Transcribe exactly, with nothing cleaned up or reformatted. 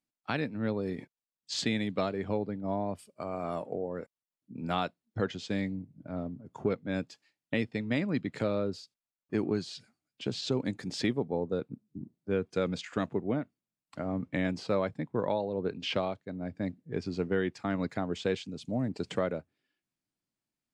I didn't really see anybody holding off uh, or not purchasing um, equipment, anything, mainly because it was just so inconceivable that that uh, Mister Trump would win. Um, and so I think we're all a little bit in shock. And I think this is a very timely conversation this morning to try to